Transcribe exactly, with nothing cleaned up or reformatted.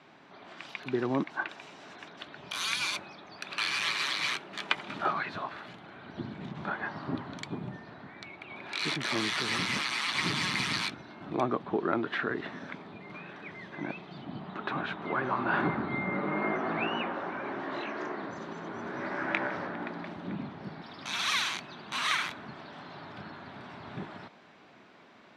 Bit of one. Oh, he's off. Bugger. Looking tiny for him. Line got caught around a tree. And it put too much weight on there.